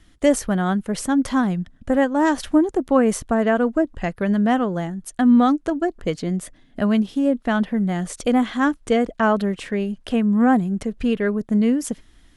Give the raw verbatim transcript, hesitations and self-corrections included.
This went on for some time, but at last one of the boys spied out a woodpecker in the meadowlands among the wood pigeons, and when he had found her nest in a half-dead alder tree, came running to Peter with the news of